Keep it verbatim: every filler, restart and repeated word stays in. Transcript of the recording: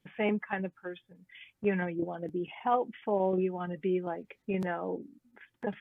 the same kind of person. You know, you want to be helpful. You want to be like, you know, the